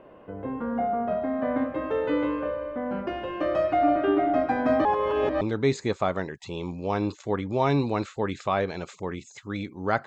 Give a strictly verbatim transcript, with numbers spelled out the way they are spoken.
And they're basically a five hundred team, one forty-one, one forty-five, and a forty-three record.